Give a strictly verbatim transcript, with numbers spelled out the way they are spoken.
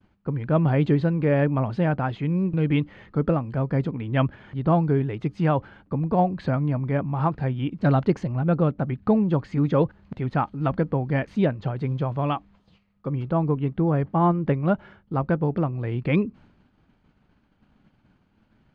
咁如今喺最新嘅馬來西亞大選裏邊，佢不能夠繼續連任，而當佢離職之後，咁剛上任嘅馬克提爾就立即成立一個特別工作小組調查納吉布嘅私人財政狀況啦。咁而當局亦都係頒定啦，納吉布不能離境。